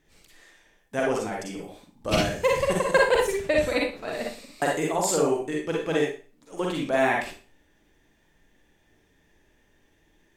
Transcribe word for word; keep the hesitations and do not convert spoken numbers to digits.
That wasn't ideal, but that's a good way to put it. It also, it, but it, but it looking back,